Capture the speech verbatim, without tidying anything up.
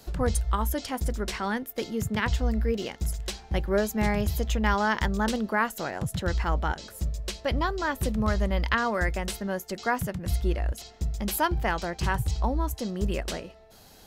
Reports also tested repellents that use natural ingredients, like rosemary, citronella, and lemongrass oils to repel bugs. But none lasted more than an hour against the most aggressive mosquitoes, and some failed our tests almost immediately.